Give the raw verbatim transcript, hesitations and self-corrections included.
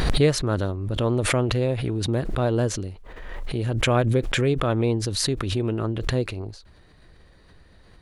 Yes, madame, but on the frontier he was met by Leslie. He had tried victory by means of superhuman undertakings.